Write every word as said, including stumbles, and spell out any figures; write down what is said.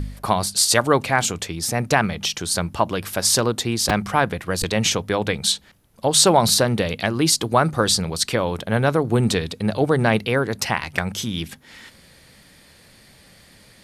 caused several casualties and damage to some public facilities and private residential buildings. Also on Sunday, at least one person was killed and another wounded in an overnight air attack on Kyiv.